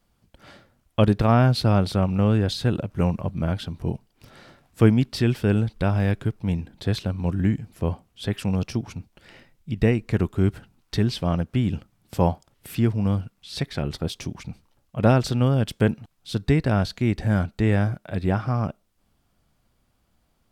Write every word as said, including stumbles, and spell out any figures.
Og det drejer sig altså om noget, jeg selv er blevet opmærksom på. For i mit tilfælde, der har jeg købt min Tesla Model Y for seks hundrede tusind. I dag kan du købe tilsvarende bil for fire hundrede seksoghalvtreds tusind. Og der er altså noget af et spænd. Så det, der er sket her, det er, at jeg har